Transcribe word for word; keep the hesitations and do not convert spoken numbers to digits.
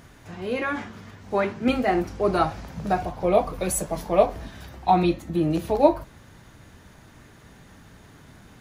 a helyéről, hogy mindent oda bepakolok, összepakolok, amit vinni fogok.